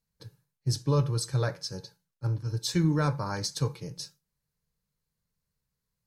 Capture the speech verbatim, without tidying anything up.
his blood was collected, and the two rabbis took it.